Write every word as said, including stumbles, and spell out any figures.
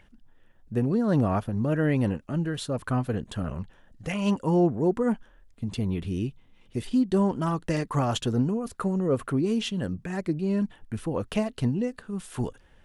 Then wheeling off and muttering in an under self-confident tone, "Dang old Roper," continued he, "if he don't knock that cross to the north corner of creation and back again before a cat can lick her foot."